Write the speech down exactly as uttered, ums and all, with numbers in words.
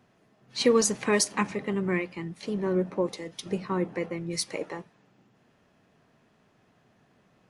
She was the first African-American female reporter to be hired by the newspaper.